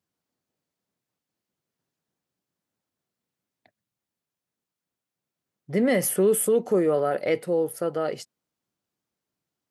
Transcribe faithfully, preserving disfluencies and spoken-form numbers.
Değil mi? Sulu sulu koyuyorlar et olsa da işte.